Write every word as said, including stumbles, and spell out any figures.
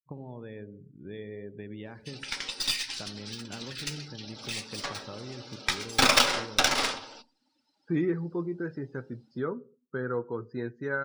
como de, de, de viajes, también algo que no entendí, como que el pasado y el futuro. Sí, es un poquito de ciencia ficción, pero con ciencia